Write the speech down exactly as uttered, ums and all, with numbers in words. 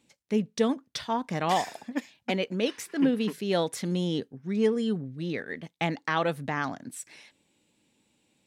They don't talk at all. And it makes the movie feel, to me, really weird and out of balance.